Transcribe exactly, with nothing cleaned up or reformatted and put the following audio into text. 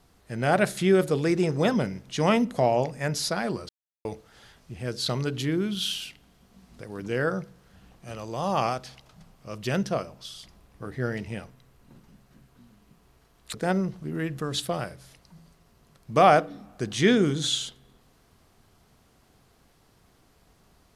And not a few of the leading women joined Paul and Silas. So you had some of the Jews that were there, and a lot of Gentiles were hearing him. But then we read verse five. But the Jews